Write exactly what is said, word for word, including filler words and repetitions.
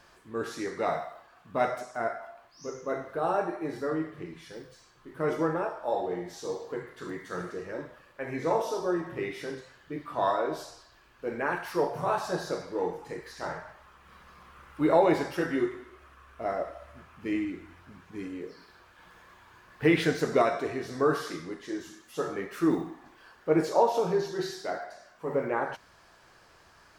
mercy of God. But, uh, but, but God is very patient because we're not always so quick to return to him. And he's also very patient because the natural process of growth takes time. We always attribute uh, the, the patience of God to his mercy, which is certainly true. But it's also his respect for the natural